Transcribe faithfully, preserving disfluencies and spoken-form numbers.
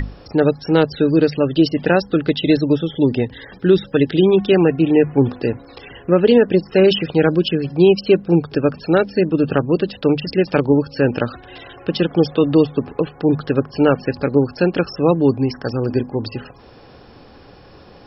На вакцинацию выросла в десять раз только через госуслуги, плюс в поликлинике мобильные пункты. Во время предстоящих нерабочих дней все пункты вакцинации будут работать, в том числе в торговых центрах. Подчеркну, что доступ в пункты вакцинации в торговых центрах свободный, сказал Игорь Кобзев.